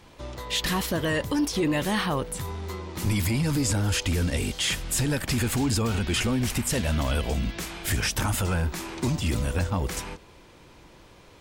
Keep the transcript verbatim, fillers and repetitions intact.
Straffere und jüngere Haut. Nivea Visage D and H. Zellaktive Folsäure beschleunigt die Zellerneuerung. Für straffere und jüngere Haut.